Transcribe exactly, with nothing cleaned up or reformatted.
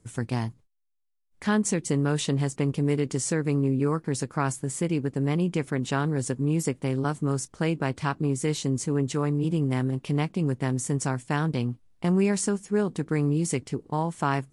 forget. Concerts in Motion has been committed to serving New Yorkers across the city with the many different genres of music they love most, played by top musicians who enjoy meeting them and connecting with them since our founding, and we are so thrilled to bring music to all five